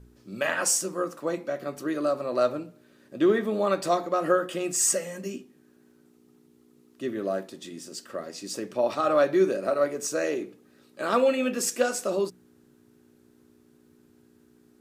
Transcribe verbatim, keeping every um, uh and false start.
Massive earthquake back on three eleven eleven. And do we even want to talk about Hurricane Sandy? Give your life to Jesus Christ. You say, Paul, how do I do that? How do I get saved? And I won't even discuss the whole